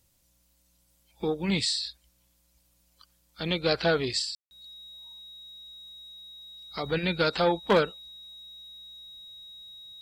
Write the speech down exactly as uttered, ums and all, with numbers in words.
ઓગણીસ અને ગાથા વીસ આ બંને ગાથા ઉપર